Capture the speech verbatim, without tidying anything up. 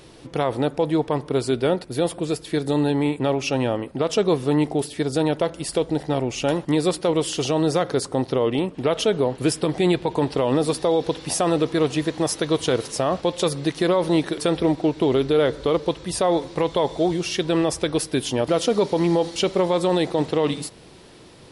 prawne podjął pan prezydent w związku ze stwierdzonymi naruszeniami. Dlaczego w wyniku stwierdzenia tak istotnych naruszeń nie został rozszerzony zakres kontroli? Dlaczego wystąpienie pokontrolne zostało podpisane dopiero dziewiętnastego czerwca, podczas gdy kierownik Centrum Kultury, dyrektor, podpisał protokół już siedemnastego stycznia? Dlaczego pomimo przeprowadzonej kontroli